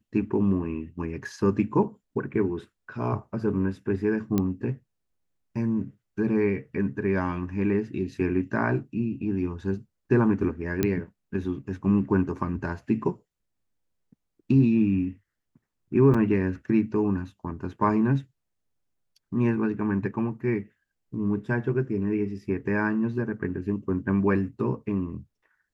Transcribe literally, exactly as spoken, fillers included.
tipo muy, muy exótico, porque busca hacer una especie de junte entre, entre ángeles y el cielo y tal, y, y dioses de la mitología griega. Eso es como un cuento fantástico. Y, y bueno, ya he escrito unas cuantas páginas, y es básicamente como que un muchacho que tiene diecisiete años de repente se encuentra envuelto en,